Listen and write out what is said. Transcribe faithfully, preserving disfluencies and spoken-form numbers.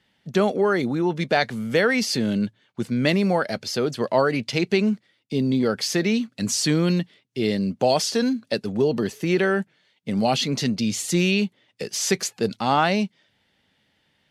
Don't worry, we will be back very soon with many more episodes. We're already taping in New York City and soon in Boston at the Wilbur Theater, in Washington, D C at sixth and I,